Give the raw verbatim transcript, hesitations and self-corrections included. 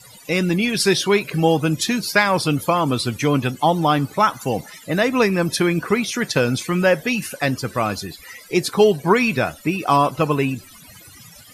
In the news this week, more than two thousand farmers have joined an online platform, enabling them to increase returns from their beef enterprises. It's called Breeder, B R E E